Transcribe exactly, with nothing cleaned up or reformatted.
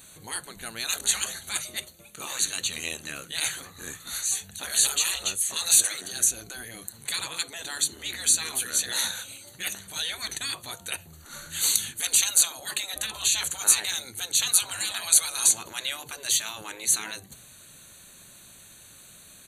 Mark Montgomery, and I'm joined by... Oh, it's got your hand out. Yeah. There's a change on the street. Yes, uh, there you go. Got to augment our meager salaries here. Well, you would know about that. Vincenzo, working a double shift once Hi. again. Vincenzo Murillo is with us. When you opened the show, when you started...